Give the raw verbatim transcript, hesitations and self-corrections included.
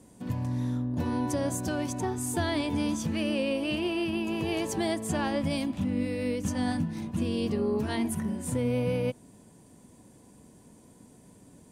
Und es durch das Sein dich weht mit all den Blüten, die du einst gesehen.